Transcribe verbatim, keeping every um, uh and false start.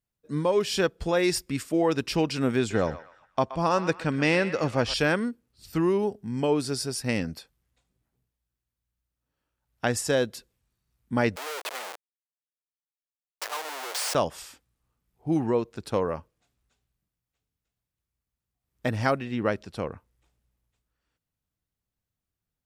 Moshe placed before the children of Israel upon the command of Hashem through Moses' hand. I said, my dear, tell me yourself, who wrote the Torah? And how did he write the Torah?